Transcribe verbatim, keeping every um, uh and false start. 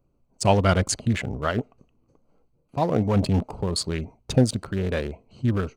It's all about execution, right? Following one team closely tends to create a hero